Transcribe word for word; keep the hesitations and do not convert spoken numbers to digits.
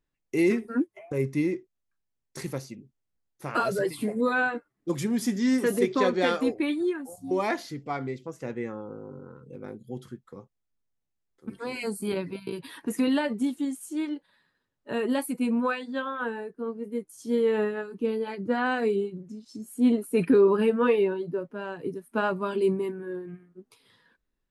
Et mm-hmm. ça a été très facile. Enfin, ah bah tu vois. Donc je me suis dit, ça c'est qu'il y avait un... des pays aussi. Ouais, je sais pas, mais je pense qu'il y avait un, il y avait un gros truc quoi. Donc, oui, il y avait. Parce que là, difficile. Euh, là, c'était moyen euh, quand vous étiez euh, au Canada et difficile, c'est que vraiment ils, ils doivent pas, ils doivent pas avoir les mêmes. Euh...